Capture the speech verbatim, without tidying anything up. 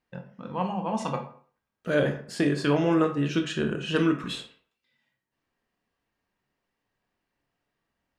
Vraiment, vraiment sympa. Ouais, ouais, c'est c'est vraiment l'un des jeux que je j'aime le plus.